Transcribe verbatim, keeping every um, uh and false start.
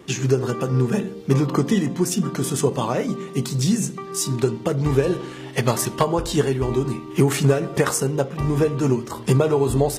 je lui donnerai pas de nouvelles. Mais de l'autre côté, il est possible que ce soit pareil et qu'ils disent, s'il me donne pas de nouvelles, eh ben c'est pas moi qui irai lui en donner. Et au final, personne n'a plus de nouvelles de l'autre. Et malheureusement,